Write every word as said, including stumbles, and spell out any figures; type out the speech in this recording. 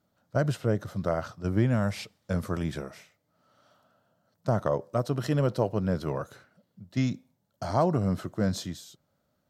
Wij bespreken vandaag de winnaars en verliezers. Taco, laten we beginnen met Talpa Network. Die houden hun frequenties